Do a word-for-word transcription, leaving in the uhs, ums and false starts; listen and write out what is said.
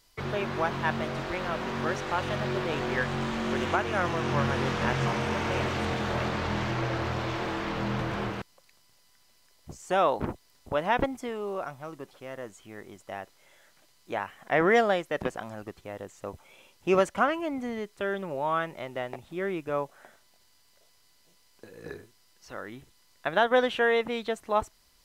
Replay what happened to bring out the first caution of the day here for the Body Armor four hundred at Ultimate Layer. So, what happened to Angel Gutierrez here is that, yeah, I realized that was Angel Gutierrez. So, he was coming into the turn one, and then here you go. Uh, sorry. I'm not really sure if he just lost